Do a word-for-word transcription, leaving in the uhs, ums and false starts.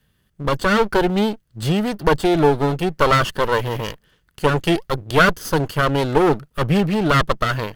बचाव कर्मी जीवित बचे लोगों की तलाश कर रहे हैं क्योंकि अज्ञात संख्या में लोग अभी भी लापता हैं।